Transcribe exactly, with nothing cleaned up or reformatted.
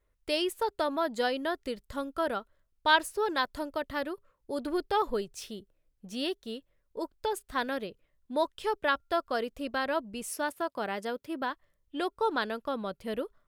ତେଇଶତମ ଜୈନ ତୀର୍ଥଙ୍କର ପାର୍ଶ୍ୱନାଥଙ୍କଠାରୁ ଉଦ୍ଭୂତ ହୋଇଛି, ଯିଏକି ଉକ୍ତ ସ୍ଥାନରେ ମୋକ୍ଷ ପ୍ରାପ୍ତ କରିଥିବାର ବିଶ୍ୱାସ କରାଯାଉଥିବା ଲୋକମାନଙ୍କ ମଧ୍ୟରୁ